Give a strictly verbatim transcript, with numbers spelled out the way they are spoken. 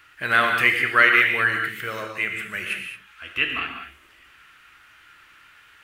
And that will take you right in where you can fill out the information. I did mine.